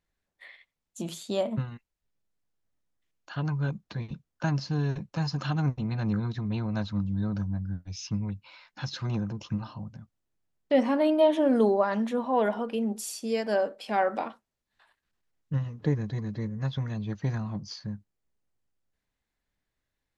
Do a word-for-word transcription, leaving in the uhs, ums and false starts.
几片。嗯，它那个对，但是但是它那个里面的牛肉就没有那种牛肉的那个腥味，它处理的都挺好的。对，它那应该是卤完之后，然后给你切的片儿吧。嗯，对的对的对的，那种感觉非常好吃。